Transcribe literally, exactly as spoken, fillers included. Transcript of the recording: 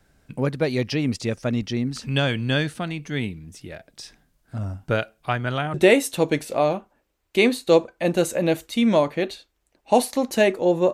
What about your dreams? Do you have funny dreams? No, no funny dreams yet. Ah. But I'm allowed... Today's topics are GameStop enters N F T market, hostile takeover